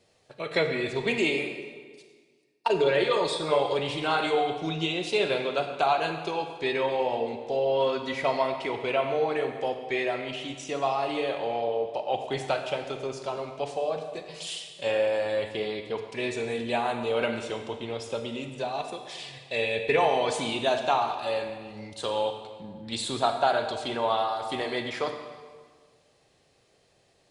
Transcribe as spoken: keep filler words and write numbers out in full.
Ho capito. Quindi, allora, io sono originario pugliese, vengo da Taranto, però un po', diciamo, anche o per amore, un po' per amicizie varie, ho, ho questo accento toscano un po' forte, eh, che, che ho preso negli anni e ora mi si è un pochino stabilizzato. Eh, però sì, in realtà ehm, so, vissuto a Taranto fino, a- fino ai miei diciotto